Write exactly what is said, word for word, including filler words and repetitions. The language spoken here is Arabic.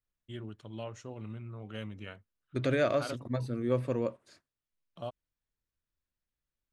كتير ويطلعوا شغل منه جامد يعني. بطريقة عارف أسرع مثلا ويوفر وقت.